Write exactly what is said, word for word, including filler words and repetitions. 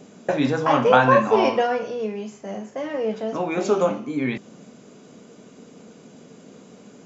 We just want to run and all. I think cause we don't eat recess, then we just No, we also don't eat recess.